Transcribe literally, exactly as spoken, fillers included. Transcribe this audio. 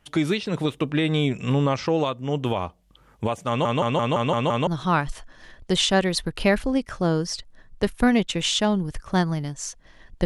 Русскоязычных выступлений, ну, нашел одно-два. В основном оно, оно, оно, оно, оно. On the hearth, the shutters were carefully closed, the furniture shone with cleanliness.